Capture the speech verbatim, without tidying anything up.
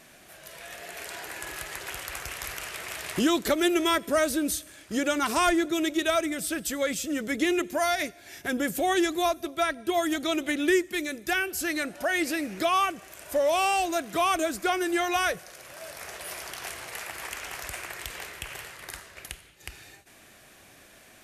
You'll come into my presence. You don't know how you're going to get out of your situation. You begin to pray, and before you go out the back door, you're going to be leaping and dancing and praising God for all that God has done in your life.